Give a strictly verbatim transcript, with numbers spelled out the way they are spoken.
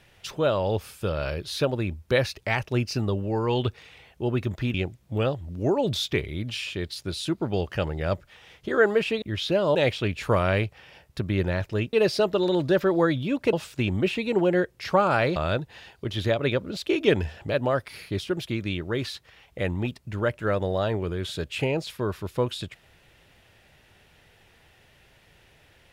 twelfth. Uh, some of the best athletes in the world will be competing, well, world stage. It's the Super Bowl coming up. Here in Michigan, yourself actually try to be an athlete. It is something a little different where you can the Michigan Winter Tri-On, which is happening up in Muskegon. Matt Mark Yastrzemski, the race and meet director, on the line with us. A chance for, for folks to